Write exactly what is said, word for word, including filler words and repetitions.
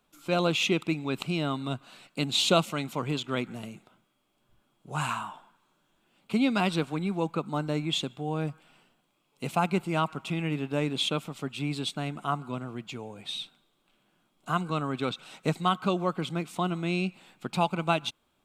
fellowshipping with Him and suffering for His great name. Wow. Can you imagine if when you woke up Monday, you said, boy, if I get the opportunity today to suffer for Jesus' name, I'm going to rejoice. I'm going to rejoice. If my coworkers make fun of me for talking about Jesus,